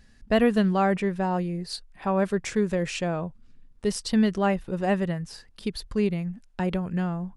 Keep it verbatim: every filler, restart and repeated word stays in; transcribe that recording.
Better than larger values, however true their show. This timid life of evidence keeps pleading, I don't know.